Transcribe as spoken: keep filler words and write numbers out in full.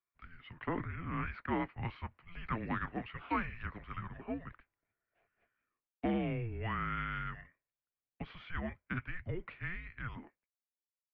Det er så klart, det her i skaffe, og så lige da hun rækker frem, så nej, jeg kommer til at lave det med havmælk. Og, øh, og så siger hun, er det okay, eller?